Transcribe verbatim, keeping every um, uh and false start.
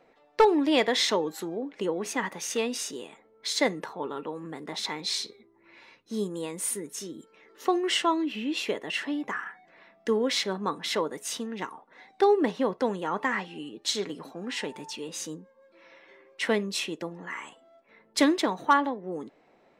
冻裂的手足流下的鲜血渗透了龙门的山石，一年四季，风霜雨雪的吹打，毒蛇猛兽的侵扰，都没有动摇大禹治理洪水的决心。春去冬来，整整花了五年，